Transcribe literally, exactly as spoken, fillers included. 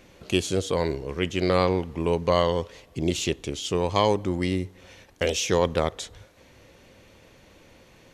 Cases on regional, global initiatives. So how do we ensure that